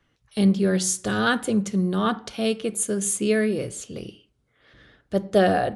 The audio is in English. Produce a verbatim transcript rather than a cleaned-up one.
and you're starting to not take it so seriously. But the,